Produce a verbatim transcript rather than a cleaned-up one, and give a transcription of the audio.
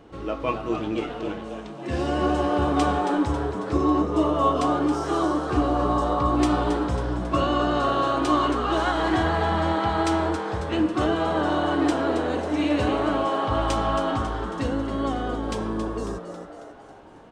lapan puluh ringgit tu.